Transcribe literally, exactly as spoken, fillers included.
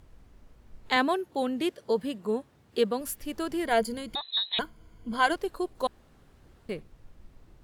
এমন পণ্ডিত, অভিজ্ঞ এবং স্থিতধী রাজনৈতিক নেতা ভারতে খুব কম আছে।